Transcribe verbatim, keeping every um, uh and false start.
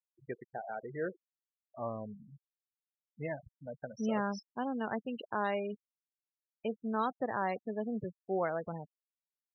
to get the cat out of here. Um, yeah, that kind of sucks. Yeah, I don't know. I think I, it's not that I, because I think before, like when I